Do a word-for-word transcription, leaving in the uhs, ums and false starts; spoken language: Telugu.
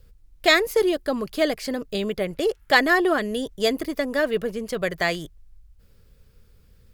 క్యాన్సర్ యొక్క ముఖ్య లక్షణం ఏమిటంటే కణాలు అన్నీ యంత్రితంగా విభజించబడతాయి.